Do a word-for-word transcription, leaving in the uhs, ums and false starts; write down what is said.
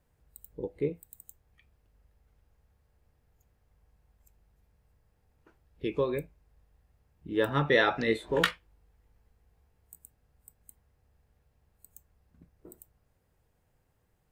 Okay, ठीक हो गया। यहां पे आपने इसको